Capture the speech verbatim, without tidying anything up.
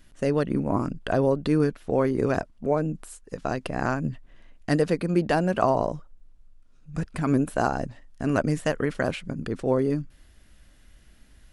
Say what you want. I will do it for you at once if I can, and if it can be done at all. But come inside and let me set refreshment before you.